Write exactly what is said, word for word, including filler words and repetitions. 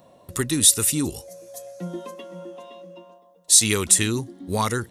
produce the fuel. C O two, water,